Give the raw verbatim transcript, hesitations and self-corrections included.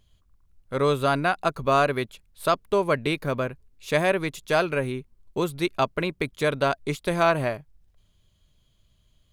ਰੋਜ਼ਾਨਾ ਅਖ਼ਬਾਰ ਵਿਚ ਸਭ ਤੋਂ ਵੱਡੀ ਖ਼ਬਰ ਸ਼ਹਿਰ ਵਿਚ ਚੱਲ ਰਹੀ ਉਸ ਦੀ ਆਪਣੀ ਪਿਕਚਰ ਦਾ ਇਸ਼ਤਿਹਾਰ ਹੈ.